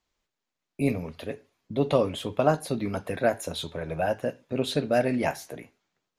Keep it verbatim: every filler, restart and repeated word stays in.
Inoltre, dotò il suo palazzo di una terrazza sopraelevata per osservare gli astri.